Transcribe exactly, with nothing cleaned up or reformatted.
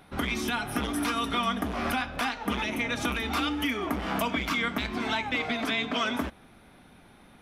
Three shots and I'm still going back, back when they hate us, so they love you. Over here acting like they've been day one.